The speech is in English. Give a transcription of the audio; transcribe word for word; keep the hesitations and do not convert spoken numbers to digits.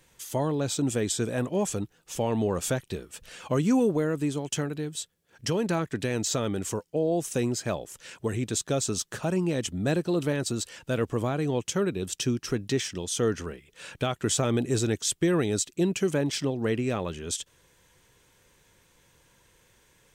far less invasive and often far more effective. Are you aware of these alternatives? Join Doctor Dan Simon for All Things Health, where he discusses cutting-edge medical advances that are providing alternatives to traditional surgery. Doctor Simon is an experienced interventional radiologist